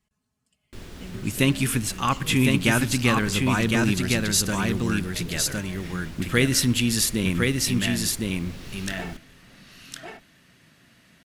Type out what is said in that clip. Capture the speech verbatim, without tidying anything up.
We thank you for this opportunity to gather together as a body of believers to study your word. We pray this in Jesus' name. We pray this in Jesus' name. Amen.